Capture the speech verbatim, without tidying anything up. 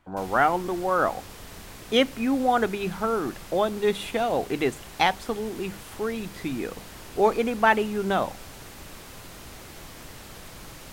from around the world. If you want to be heard on this show, it is absolutely free to you or anybody you know.